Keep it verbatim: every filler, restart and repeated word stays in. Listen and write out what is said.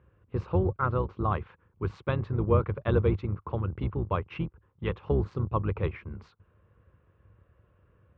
His whole adult life was spent in the work of elevating the common people by cheap yet wholesome publications.